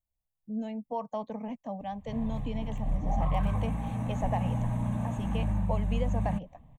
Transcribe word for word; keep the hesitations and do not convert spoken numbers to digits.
no importa otro restaurante, no tiene que ser necesariamente esa tarjeta. Así que olvida esa tarjeta.